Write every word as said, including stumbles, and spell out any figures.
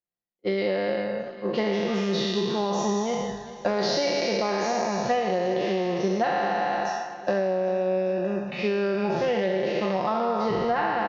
et heu, auquel je me suis beaucoup renseignée. Heu, je sais que par exemple mon frère il a vécu au Vietnam, heu, donc heu, mon frère il a vécu pendant un an au Vietnam.